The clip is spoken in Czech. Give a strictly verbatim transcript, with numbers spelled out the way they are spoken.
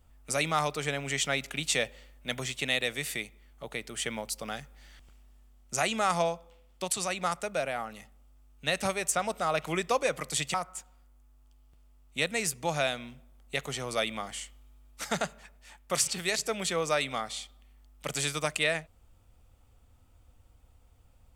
Zajímá ho to, že nemůžeš najít klíče, nebo že ti nejde Wi-Fi. OK, to už je moc, to ne. Zajímá ho to, co zajímá tebe reálně. Ne ta věc samotná, ale kvůli tobě, protože tě... Jednej s Bohem, jakože ho zajímáš. Prostě věř tomu, že ho zajímáš, protože to tak je.